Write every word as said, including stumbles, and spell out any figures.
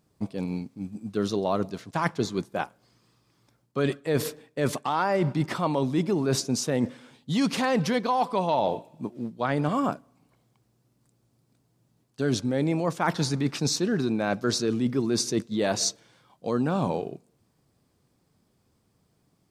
and there's a lot of different factors with that. But if if I become a legalist and saying, you can't drink alcohol, why not? There's many more factors to be considered than that versus a legalistic yes or no.